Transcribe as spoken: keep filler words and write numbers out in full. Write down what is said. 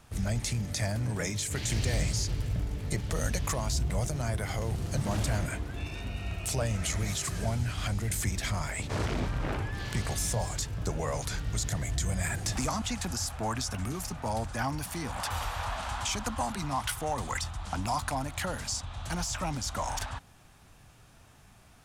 nineteen ten raged for two days. It burned across northern Idaho and Montana. Flames reached one hundred feet high. People thought the world was coming to an end. The object of the sport is to move the ball down the field. Should the ball be knocked forward, a knock-on occurs, and a scrum is called.